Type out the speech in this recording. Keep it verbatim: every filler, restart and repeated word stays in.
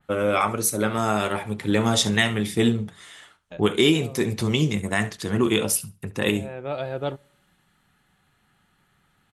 آه، عمرو سلامة راح مكلمها عشان نعمل فيلم. وايه انت اه انتوا مين يا جدعان؟ انتوا بتعملوا ايه اصلا؟ انت ايه؟ هي ض- هي ضرب